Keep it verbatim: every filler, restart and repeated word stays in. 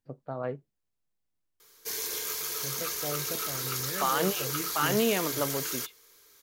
सकता भाई। ऐसा कौन सा पानी है? पानी पानी है मतलब वो चीज